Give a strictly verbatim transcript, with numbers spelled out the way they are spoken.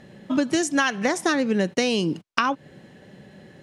But this not that's not even a thing. I